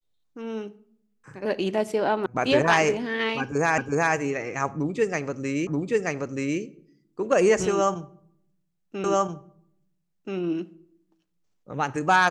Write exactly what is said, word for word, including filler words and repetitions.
Ừ. Gợi ý là siêu âm à? Bạn thứ Tiếp bạn hai, thứ bạn hai. thứ hai, thứ hai thì lại học đúng chuyên ngành vật lý, đúng chuyên ngành vật lý, cũng gợi ý là siêu Ừ. âm, siêu Ừ. âm. Ừ. Và bạn thứ ba